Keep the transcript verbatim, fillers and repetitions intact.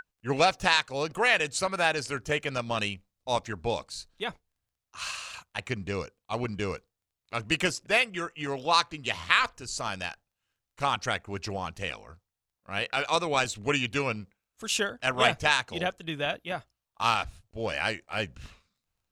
Your left tackle, and granted, some of that is they're taking the money off your books. Yeah. I couldn't do it. I wouldn't do it. Uh, because then you're you're locked in. You have to sign that contract with Jawaan Taylor, right? I, otherwise, what are you doing? For sure. At right yeah, tackle. You'd have to do that, yeah. Ah, uh, boy, I, I